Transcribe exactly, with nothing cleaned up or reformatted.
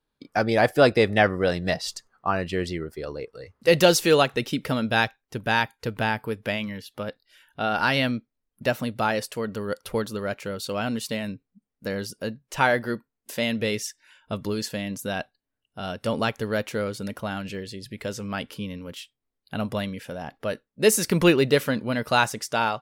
I mean, I feel like they've never really missed on a jersey reveal lately. It does feel like they keep coming back to back to back with bangers, but uh, I am definitely biased toward the towards the retro, so I understand there's an entire group fan base of Blues fans that uh, don't like the retros and the clown jerseys because of Mike Keenan, which I don't blame you for that. But this is completely different Winter Classic style.